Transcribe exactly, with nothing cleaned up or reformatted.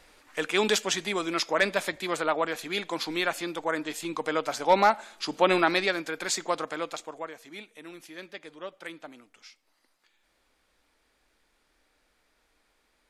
El que un dispositivo de unos cuarenta efectivos de la Guardia Civil consumiera ciento cuarenta y cinco pelotas de goma supone una media de entre tres y cuatro pelotas por Guardia Civil en un incidente que duró treinta minutos.